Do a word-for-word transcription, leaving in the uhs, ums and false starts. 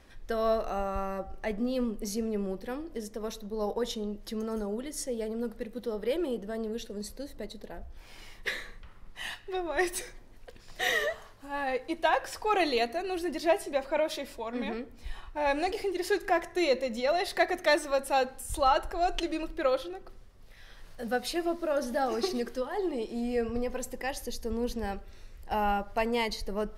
то э, одним зимним утром, из-за того, что было очень темно на улице, я немного перепутала время и едва не вышла в институт в пять утра. Бывает. Итак, скоро лето, нужно держать себя в хорошей форме. Mm-hmm. Многих интересует, как ты это делаешь, как отказываться от сладкого, от любимых пироженок. Вообще вопрос, да, очень актуальный, и мне просто кажется, что нужно э, понять, что вот